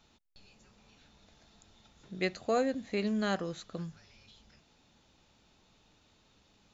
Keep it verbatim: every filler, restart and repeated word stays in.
бетховен фильм на русском